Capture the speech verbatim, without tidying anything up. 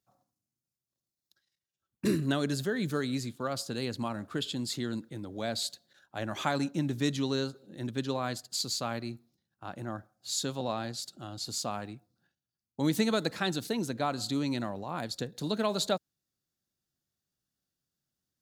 Now, it is very, very easy for us today as modern Christians here in, in the West, uh, in our highly individualized, individualized society, uh, in our civilized uh, society, when we think about the kinds of things that God is doing in our lives, to, to look at all the stuff